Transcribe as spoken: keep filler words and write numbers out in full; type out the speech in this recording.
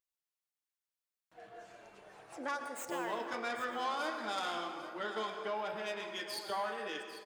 It's about to start. Well, welcome everyone. Um, we're going to go ahead and get started. It's